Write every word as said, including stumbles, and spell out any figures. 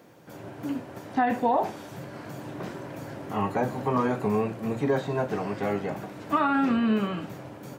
最高。あの外国のよくむき出しになってるお餅あるじゃん。ああ、うんうん。